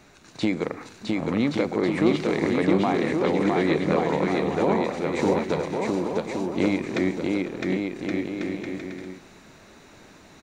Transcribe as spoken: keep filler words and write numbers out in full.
Тигр, тигр, в ним такое чувство и понимание того, что есть добро, есть добро, чувство, чувство, и, и, и, и, и,